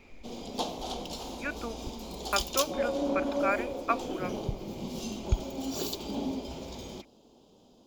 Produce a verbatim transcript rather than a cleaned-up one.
ютуб авто плюс спорткары акура.